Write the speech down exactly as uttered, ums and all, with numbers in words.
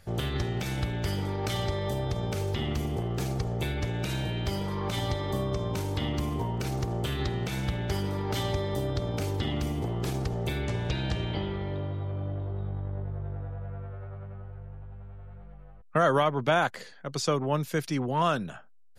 All right, Rob, we're back. Episode one fifty-one.